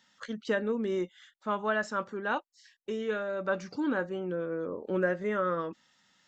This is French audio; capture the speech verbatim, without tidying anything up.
pris le piano, mais enfin voilà, c'est un peu là. Et euh, bah du coup, on avait une, euh, on avait un